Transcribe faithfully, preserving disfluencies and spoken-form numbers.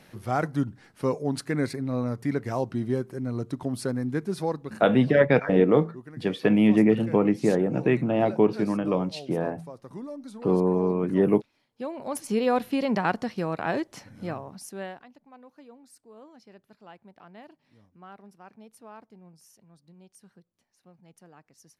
werk doen vir ons kinders en hulle natuurlik help, jy weet, in hulle toekoms in, en dit is waar het begin. अभी क्या कर रहे हैं ये लोग? जब से न्यू एजुकेशन पॉलिसी आई है ना, तो एक नया कोर्स इन्होंने लॉन्च किया है, तो ये लोग Jong, ons is hierdie jaar vierendertig jaar oud. Ja, so eintlik maar nog 'n jong skool as jy dit vergelyk met ander, ja. Maar ons werk net so hard en ons en ons doen net so goed. Ons wil net so lekker soos